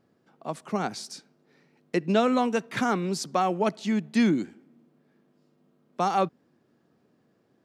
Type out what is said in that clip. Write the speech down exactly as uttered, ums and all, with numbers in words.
of Christ. It no longer comes by what you do, by